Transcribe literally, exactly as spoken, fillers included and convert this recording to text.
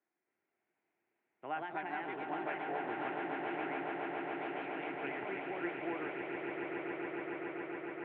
The last time out, we won by four. We won by three. Three quarters.